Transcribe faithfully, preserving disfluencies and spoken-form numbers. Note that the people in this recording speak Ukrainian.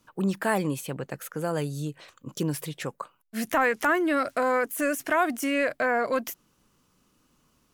унікальність, я би так сказала, її кінострічок. Вітаю, Таню. Це справді от